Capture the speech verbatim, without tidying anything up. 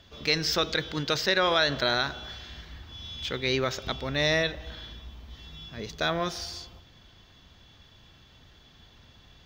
Genso tres punto cero va de entrada. Yo que ibas a poner... Ahí estamos.